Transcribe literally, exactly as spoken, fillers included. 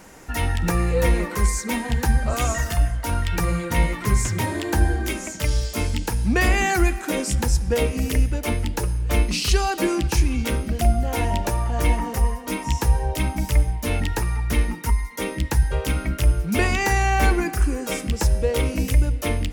Merry Christmas. Oh. Merry Christmas. Merry Christmas, baby. You sure do treat me nice. Merry Christmas, baby.